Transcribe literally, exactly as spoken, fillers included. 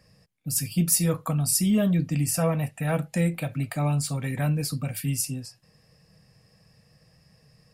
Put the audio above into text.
Los egipcios conocían y utilizaban este arte que aplicaban sobre grandes superficies.